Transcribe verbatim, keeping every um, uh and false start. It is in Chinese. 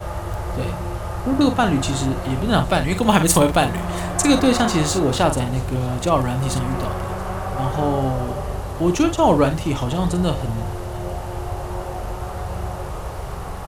对，那这个伴侣其实也不是讲伴侣，因为根本还没成为伴侣。这个对象其实是我下载那个交友软体上遇到的。然后我觉得交友软体好像真的很